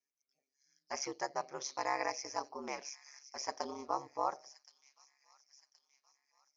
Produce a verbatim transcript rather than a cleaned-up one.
La ciutat va prosperar gràcies al comerç, basat en un bon port